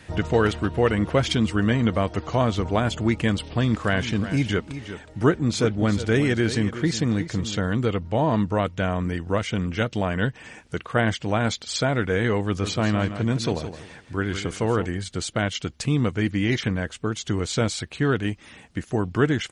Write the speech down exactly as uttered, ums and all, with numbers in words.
DeForest reporting questions remain about the cause of last weekend's plane crash in Egypt. Britain said Wednesday it is increasingly concerned that a bomb brought down the Russian jetliner that crashed last Saturday over the Sinai Peninsula. British authorities dispatched a team of aviation experts to assess security before British